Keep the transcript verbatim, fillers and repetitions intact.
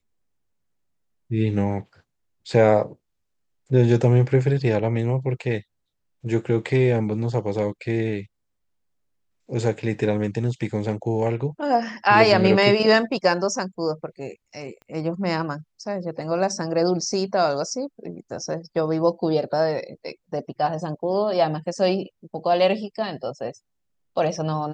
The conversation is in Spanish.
Y no, o sea, yo, yo también preferiría la misma porque yo creo que a ambos nos ha pasado que, o sea, que literalmente nos pica un zancudo o algo Ah, y lo Ay, a mí primero me que, viven picando zancudos porque eh, ellos me aman, ¿sabes? Yo tengo la sangre dulcita o algo así, y entonces yo vivo cubierta de, de, de picadas de zancudo y además que soy un poco alérgica, entonces por eso no,